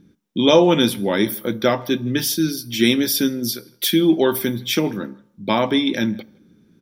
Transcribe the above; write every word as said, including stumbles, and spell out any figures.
Lowe and his wife adopted Missus Jamieson's two orphaned children, Bobby and